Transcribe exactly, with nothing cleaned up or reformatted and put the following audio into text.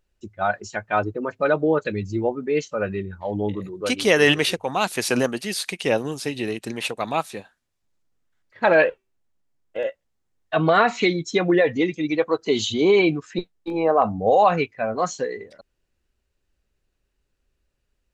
esse, cara, esse Akaza tem uma história boa também, desenvolve bem a história dele ao longo do, O do que que anime. era? Ele mexia com a máfia? Você lembra disso? O que que era? Não sei direito. Ele mexeu com a máfia? Cara, é, a máfia e tinha a mulher dele que ele queria proteger, e no fim ela morre, cara. Nossa, é-